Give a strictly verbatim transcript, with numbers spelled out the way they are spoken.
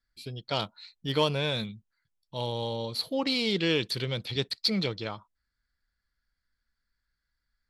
있으니까 이거는 어, 소리를 들으면 되게 특징적이야.